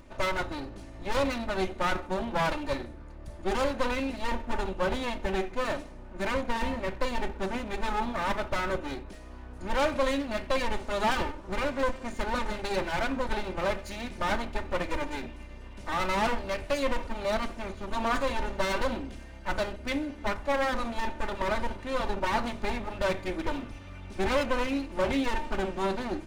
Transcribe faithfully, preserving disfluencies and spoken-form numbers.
ஆனது ஏன் என்பதை பார்ப்போம் வாருங்கள். விரல்களில் ஏற்படும் வலியை தடுக்க விரல்களில் நெட்டை எடுப்பது மிகவும் ஆபத்தானது. விரல்களில் நெட்டை எடுப்பதால் விரல்களுக்கு செல்ல வேண்டிய நரம்புகளின் வளர்ச்சி பாதிக்கப்படுகிறது. ஆனால் நெட்டை எடுக்கும் நேரத்தில் சுகமாக இருந்தாலும் அதன் பின் பக்கவாதம் ஏற்படும் அளவிற்கு அது பாதிப்பை உண்டாக்கிவிடும். விரல்களில் வலி ஏற்படும் போது